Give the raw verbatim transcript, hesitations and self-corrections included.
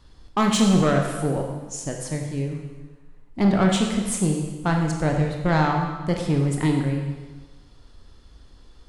"Archie, you are a fool," said Sir Hugh, and Archie could see by his brother's brow that Hugh was angry.